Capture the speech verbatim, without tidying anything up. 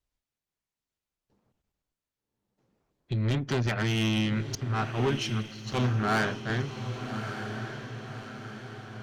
إن أنت يعني ما حاولش إنك تتصالح معاه، فاهم؟